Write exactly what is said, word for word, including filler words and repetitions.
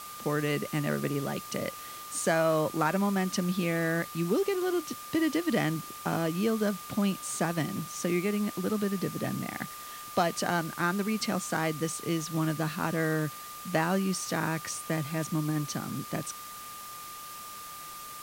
ported and everybody liked it. So a lot of momentum here. You will get a little d- bit of dividend, uh, yield of zero point seven. So you're getting a little bit of dividend there. But um, on the retail side, this is one of the hotter value stocks that has momentum. That's